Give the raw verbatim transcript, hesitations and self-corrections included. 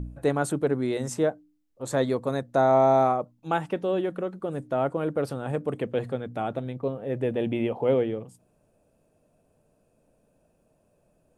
tema supervivencia, o sea, yo conectaba, más que todo yo creo que conectaba con el personaje porque pues conectaba también con, eh, desde el videojuego yo.